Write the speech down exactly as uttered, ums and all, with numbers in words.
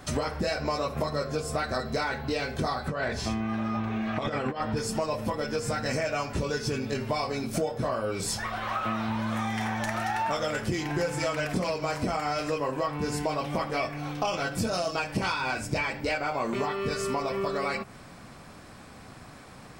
Rock that motherfucker just like a goddamn car crash. I'm gonna rock this motherfucker just like a head-on collision involving four cars. I'm gonna keep busy on the toe of my cars. I'm gonna rock this motherfucker on the toe of my cars. Goddamn, I'm gonna rock this motherfucker like